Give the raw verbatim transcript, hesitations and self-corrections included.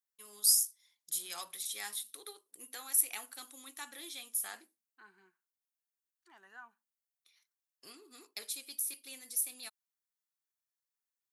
de obras de arte, tudo. Então, assim, é um campo muito abrangente, sabe? Uhum. É legal. Uhum. Eu tive disciplina de semiótica